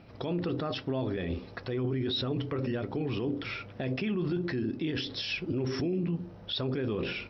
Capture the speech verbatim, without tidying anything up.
Como tratados por alguém que tem a obrigação de partilhar com os outros aquilo de que estes, no fundo, são credores.